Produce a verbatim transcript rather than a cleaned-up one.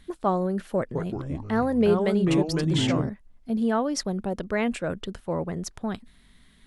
The following fortnight, Alan made Alan many made trips many to the shore, and he always went by the branch road to the Four Winds Point.